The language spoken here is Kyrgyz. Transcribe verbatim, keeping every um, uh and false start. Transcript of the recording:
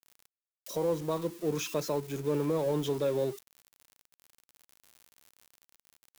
Короз багып урушка салып жүргөнүмө он жылдай болуп.